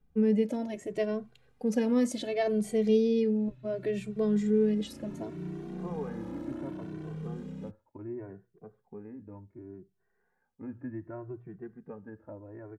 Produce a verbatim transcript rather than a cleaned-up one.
me détendre, et cetera. Contrairement à si je regarde une série ou euh, que je joue à un jeu et des choses comme ça. Oh ouais, c'est ça parce que ton temps juste à scroller, à, à scroller. Donc, euh, au lieu de te détendre, tu étais plutôt en train de travailler avec